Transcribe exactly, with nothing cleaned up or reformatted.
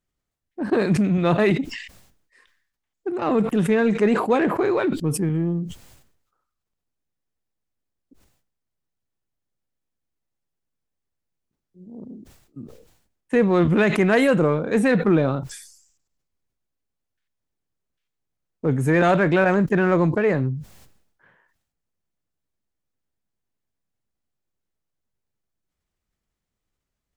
No hay. No, porque al final queréis jugar el juego igual. Pues, sí, sí. Sí, pues el problema es que no hay otro. Ese es el problema. Porque si hubiera otra, claramente no lo comprarían.